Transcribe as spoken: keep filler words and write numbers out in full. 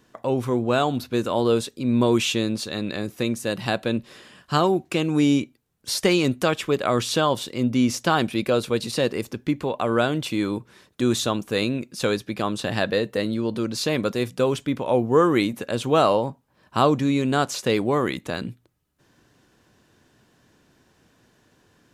overwhelmed with all those emotions and, and things that happen, how can we stay in touch with ourselves in these times? Because what you said, if the people around you do something, so it becomes a habit, then you will do the same. But if those people are worried as well, how do you not stay worried then?